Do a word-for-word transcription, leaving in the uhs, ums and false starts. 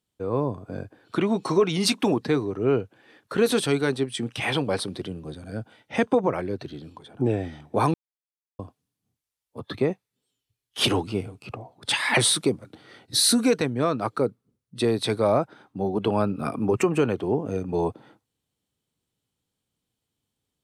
요. 예. 그리고 그걸 인식도 못해요 그거를. 그래서 저희가 이제 지금 계속 말씀드리는 거잖아요. 해법을 알려드리는 거잖아요. 네. 왕 어떻게? 기록이에요 기록. 잘 쓰게만. 쓰게 되면 아까 이제 제가 뭐 그동안 뭐 좀 전에도 예 뭐